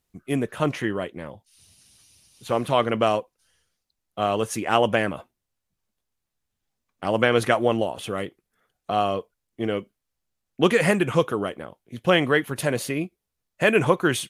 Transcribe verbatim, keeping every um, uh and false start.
in the country right now. So I'm talking about, uh, let's see, Alabama. Alabama's got one loss, right? Uh, you know, look at Hendon Hooker right now. He's playing great for Tennessee. Hendon Hooker's